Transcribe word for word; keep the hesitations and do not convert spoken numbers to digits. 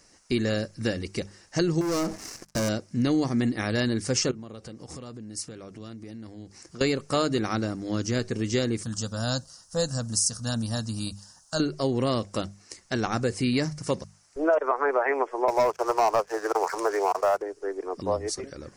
إلى ذلك. هل هو نوع من إعلان الفشل مرة أخرى بالنسبة للعدوان بأنه غير قادر على مواجهة الرجال في الجبهات فيذهب لاستخدام هذه الأوراق العبثية؟ تفضل. بسم الله الرحمن الرحيم، وصلى الله وسلم على سيدنا محمد وعلى آله الطيبين الطاهرين.